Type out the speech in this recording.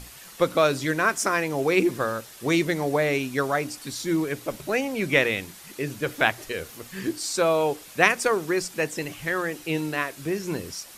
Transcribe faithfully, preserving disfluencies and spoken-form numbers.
because you're not signing a waiver, waiving away your rights to sue if the plane you get in is defective. So that's a risk that's inherent in that business.